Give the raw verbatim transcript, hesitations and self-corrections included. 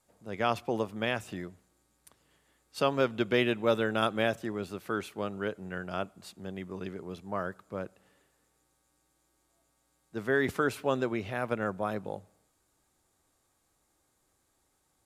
the Gospel of Matthew. Some have debated whether or not Matthew was the first one written or not. Many believe it was Mark, but the very first one that we have in our Bible